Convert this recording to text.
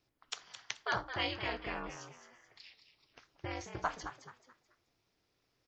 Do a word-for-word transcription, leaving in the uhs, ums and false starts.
Well, there you go, girls. There's the butter.